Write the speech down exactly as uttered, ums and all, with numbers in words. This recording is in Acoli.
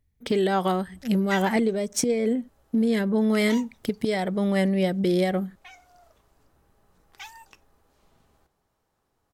kiloko i mwaka alip acel mia abongwen ki pyera abongwen wiye abiro.